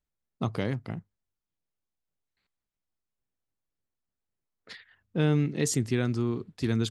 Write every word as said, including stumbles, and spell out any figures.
Ok, ok. Hum, é assim, tirando, tirando as